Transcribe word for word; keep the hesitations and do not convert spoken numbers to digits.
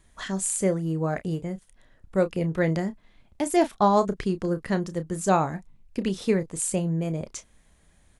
"How silly you are, Edith," broke in Brenda, "as if all the people who come to the bazaar could be here at the same minute."